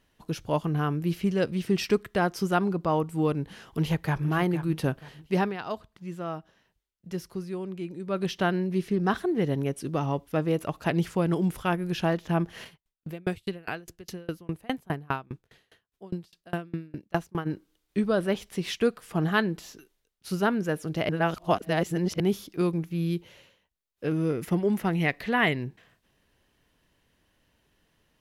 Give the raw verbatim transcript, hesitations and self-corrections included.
gesprochen haben, wie viele, wie viel Stück da zusammengebaut wurden. Und ich habe gedacht, meine Güte, wir haben ja auch dieser Diskussion gegenübergestanden, wie viel machen wir denn jetzt überhaupt, weil wir jetzt auch nicht vorher eine Umfrage geschaltet haben, wer möchte denn alles bitte so ein Fansign haben? Und ähm, dass man über sechzig Stück von Hand zusammensetzt und der, der ist ja nicht irgendwie äh, vom Umfang her klein.